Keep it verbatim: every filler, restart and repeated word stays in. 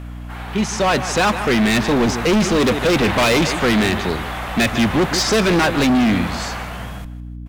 His side South Fremantle was easily defeated by East Fremantle. Matthew Brooks, Seven Nightly News.